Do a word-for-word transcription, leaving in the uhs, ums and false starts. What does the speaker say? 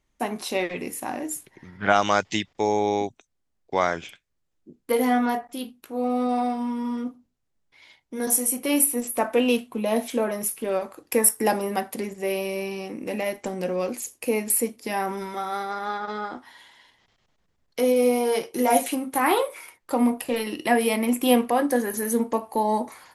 tan chévere, ¿sabes? Drama tipo, ¿cuál? Drama tipo, mm, no sé si te viste esta película de Florence Pugh, que es la misma actriz de, de la de Thunderbolts, que se llama eh, Life in Time, como que la vida en el tiempo, entonces es un poco